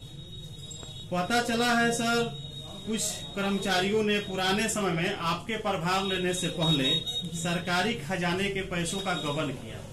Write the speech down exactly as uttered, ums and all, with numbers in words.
पता चला है सर, कुछ कर्मचारियों ने पुराने समय में आपके प्रभार लेने से पहले सरकारी खजाने के पैसों का गबन किया।